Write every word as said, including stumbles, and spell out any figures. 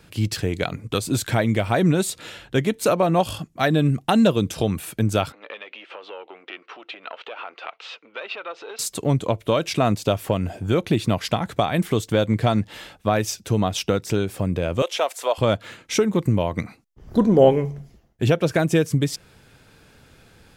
Energieträgern. Das ist kein Geheimnis. Da gibt es aber noch einen anderen Trumpf in Sachen Energieversorgung, den Putin auf der Hand hat. Welcher das ist und ob Deutschland davon wirklich noch stark beeinflusst werden kann, weiß Thomas Stötzl von der Wirtschaftswoche. Schönen guten Morgen. Guten Morgen. Ich habe das Ganze jetzt ein bisschen